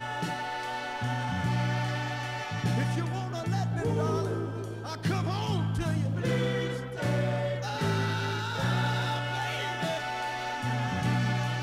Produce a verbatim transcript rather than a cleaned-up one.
If you wanna let me, darling, I'll come home to you. Please stay.